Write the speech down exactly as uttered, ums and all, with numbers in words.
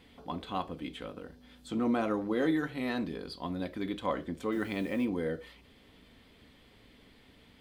on top of each other. So no matter where your hand is on the neck of the guitar, you can throw your hand anywhere.